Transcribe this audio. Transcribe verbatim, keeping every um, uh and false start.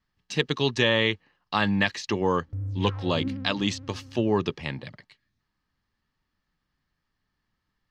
typical day on Nextdoor look like, at least before the pandemic?